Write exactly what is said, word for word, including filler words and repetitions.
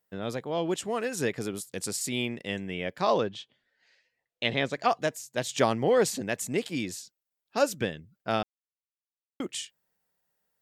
And I was like, well, which one is it? Because it was it's a scene in the uh, college. And Hannah's like, oh, that's that's John Morrison. That's Nikki's husband. Uh, Pooch.